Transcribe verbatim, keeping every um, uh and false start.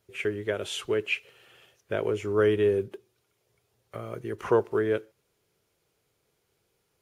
Make sure you got a switch that was rated uh, the appropriate